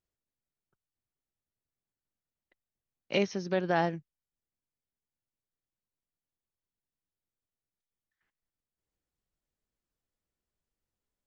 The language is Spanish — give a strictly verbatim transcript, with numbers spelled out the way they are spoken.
Eso es verdad.